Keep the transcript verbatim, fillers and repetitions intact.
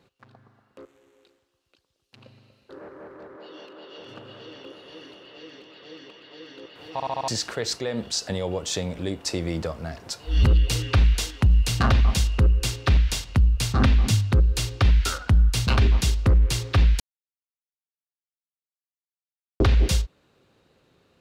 This is Chris Glimpse and you're watching loop T V dot net.